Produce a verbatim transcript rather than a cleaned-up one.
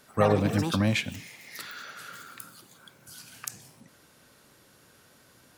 relevant information.